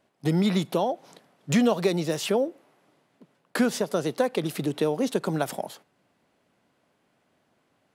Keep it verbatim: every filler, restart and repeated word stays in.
des militants d'une organisation que certains États qualifient de terroriste comme la France.